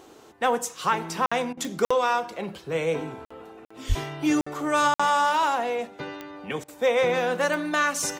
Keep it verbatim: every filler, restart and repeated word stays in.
Now it's high time to go out and play. You cry, no fear that a mask